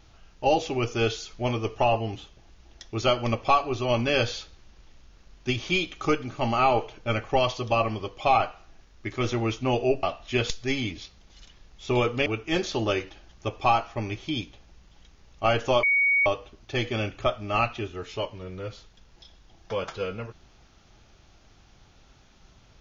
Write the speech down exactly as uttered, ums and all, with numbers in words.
Also with this, one of the problems was that when the pot was on this, the heat couldn't come out and across the bottom of the pot because there was no open, just these. So it would insulate the pot from the heat. I thought about taking and cutting notches or something in this, but uh, never.